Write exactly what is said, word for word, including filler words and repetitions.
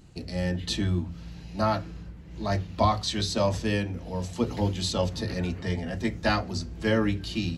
and to not like box yourself in or foothold yourself to anything. And I think that was very key.